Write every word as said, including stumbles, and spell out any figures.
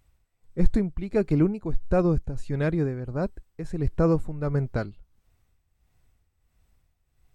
Esto implica que el único estado estacionario de verdad es el estado fundamental.